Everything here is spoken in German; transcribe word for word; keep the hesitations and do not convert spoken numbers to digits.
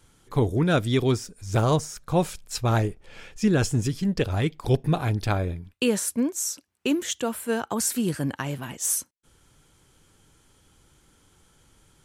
Coronavirus SARS-C o V zwei. Sie lassen sich in drei Gruppen einteilen. Erstens Impfstoffe aus Vireneiweiß.